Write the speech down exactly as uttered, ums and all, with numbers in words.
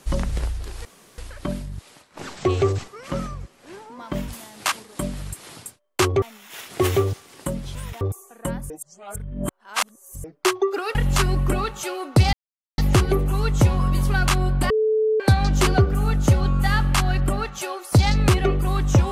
Кручу, кручу, бедную кручу, ведь могу так научила, кручу тобой, кручу всем миром, кручу.